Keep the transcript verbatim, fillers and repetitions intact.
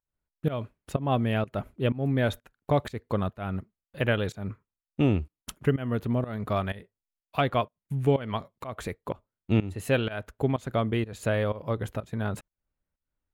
Joo, samaa mieltä. Ja mun mielestä kaksikkona tämän edellisen mm. Remember Tomorrowinkaan niin aika voima kaksikko. Mm. Siis silleen, että kummassakaan biisissä ei ole oikeastaan sinänsä